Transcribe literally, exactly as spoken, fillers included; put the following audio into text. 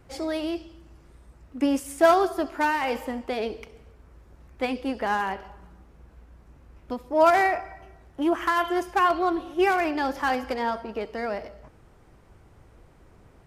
actually be so surprised and think, thank you, God. Before you have this problem, He already knows how He's going to help you get through it.